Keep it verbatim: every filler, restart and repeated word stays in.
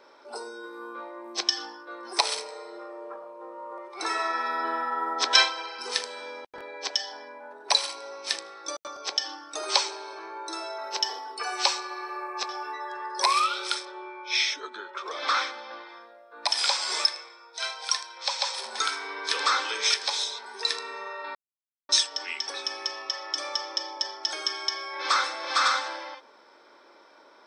Sugar Crush. Delicious. Sweet.